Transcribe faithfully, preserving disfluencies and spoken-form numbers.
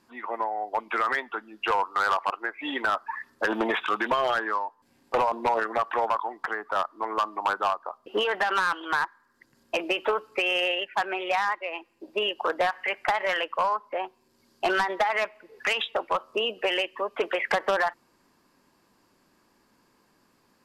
Dicono continuamente ogni giorno è la Farnesina, è il ministro Di Maio, però a noi una prova concreta non l'hanno mai data. Io da mamma e di tutti i familiari dico di affrettare le cose e mandare il più presto possibile tutti i pescatori a